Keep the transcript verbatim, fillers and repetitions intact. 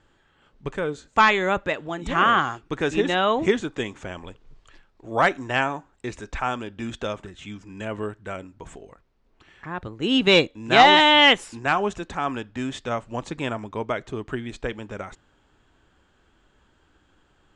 because fire up at one yeah, time. Because you know, here's the thing, family. Right now is the time to do stuff that you've never done before. I believe it. Now yes. Is, now is the time to do stuff. Once again, I'm gonna go back to a previous statement that I.